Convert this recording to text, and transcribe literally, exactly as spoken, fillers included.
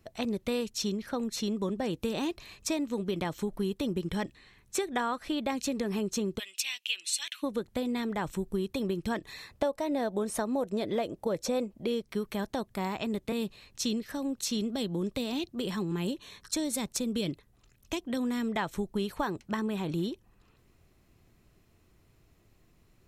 N T chín không chín bốn bảy T S trên vùng biển đảo Phú Quý, tỉnh Bình Thuận. Trước đó, khi đang trên đường hành trình tuần tra kiểm soát khu vực Tây Nam đảo Phú Quý, tỉnh Bình Thuận, tàu K N bốn sáu một nhận lệnh của trên đi cứu kéo tàu cá N T chín không chín bảy bốn T S bị hỏng máy, trôi dạt trên biển, cách Đông Nam đảo Phú Quý khoảng ba mươi hải lý.